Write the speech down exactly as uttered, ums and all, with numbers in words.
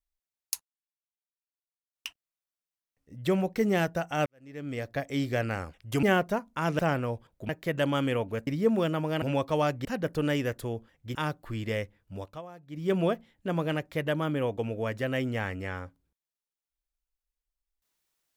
Jomo Kenyatta athanire miaka eigana. Jomo Kenyatta athano kuma kenda ma mirongo ĩrĩ ĩmwe na magana mwaka wa ngiri ithathatũ na ithatũ nginya akuire mwaka wa ngiri ĩmwe na magana kenda ma mirongo mũgwanja na inyanya.